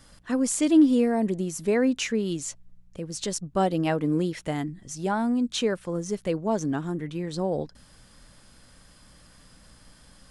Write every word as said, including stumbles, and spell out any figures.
I was sitting here under these very trees. They was just budding out in leaf then, as young and cheerful as if they wasn't a hundred years old.